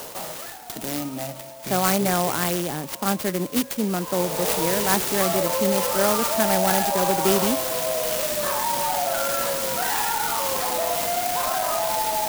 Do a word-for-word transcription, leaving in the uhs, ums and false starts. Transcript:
So I know I uh, sponsored an eighteen-month-old this year. Last year I did a teenage girl. This time I wanted to go with a baby.